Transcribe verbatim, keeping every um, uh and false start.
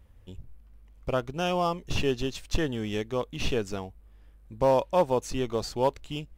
Pragnęłam siedzieć w cieniu Jego i siedzę, bo owoc Jego słodki